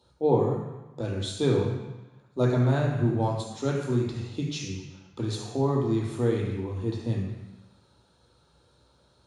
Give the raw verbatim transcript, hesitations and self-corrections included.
Or, better still, like a man who wants dreadfully to hit you but is horribly afraid you will hit him.